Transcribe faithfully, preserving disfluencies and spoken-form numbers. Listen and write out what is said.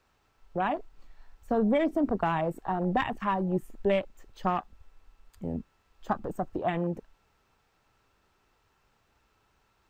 right? So very simple, guys. Um, that's how you split, chop, you know, chop bits off the end.